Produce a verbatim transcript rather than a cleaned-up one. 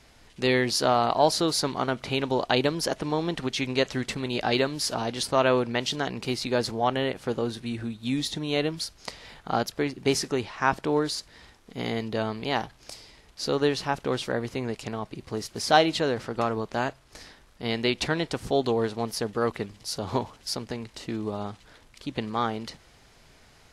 There's uh, also some unobtainable items at the moment, which you can get through Too Many Items. Uh, I just thought I would mention that in case you guys wanted it for those of you who use Too Many Items. Uh, it's basically half doors, and um, yeah. So there's half doors for everything. They cannot be placed beside each other. I forgot about that. And they turn into full doors once they're broken, so something to uh, keep in mind.